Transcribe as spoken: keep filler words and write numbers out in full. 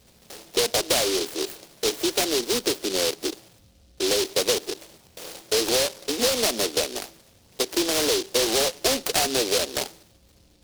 Кто подаете? Εσύχανε ζείτε στην εορτή. Λέει στα δέκα. Εγώ δεν ανεβαίνω. Το κείμενο λέει, εγώ ουκ ανεβαίνω.